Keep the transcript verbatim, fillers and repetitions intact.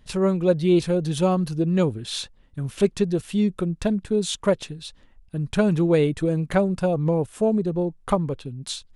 Veteran gladiator disarmed the novice, inflicted a few contemptuous scratches, and turned away to encounter more formidable combatants.